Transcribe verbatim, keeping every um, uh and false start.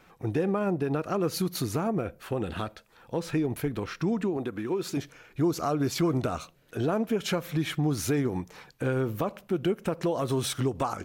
Und der Mann, der das alles so zusammengefunden hat, aus hier umfängt das Studio und der begrüßt nicht Jos Alves jeden Tag. Landwirtschaftliches Museum, äh, was bedeutet das? Also es ist global.